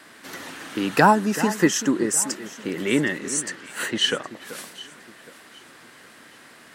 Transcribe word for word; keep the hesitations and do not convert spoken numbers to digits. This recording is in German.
Egal wie viel Fisch du isst, Helene ist Fischer.